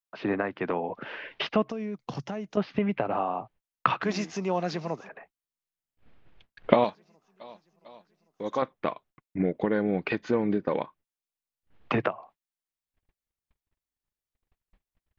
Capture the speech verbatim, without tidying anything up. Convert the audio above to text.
しれないけど、人という個体として見たら確実に同じものだよね。あ、わかった。もうこれもう結論出たわ。出た。